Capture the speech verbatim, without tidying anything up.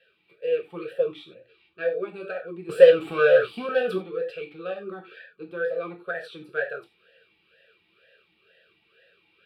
uh, fully functioning. Now, whether that would be the same for humans, whether it would take longer, there's a lot of questions about that.